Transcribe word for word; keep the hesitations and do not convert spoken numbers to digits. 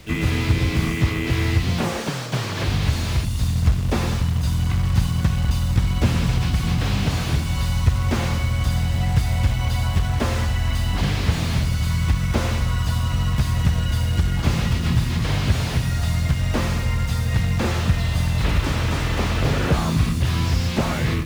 Rammstein.